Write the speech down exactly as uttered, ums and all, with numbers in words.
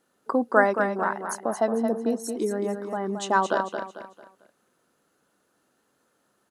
bragging rights for having the best area clam chowder.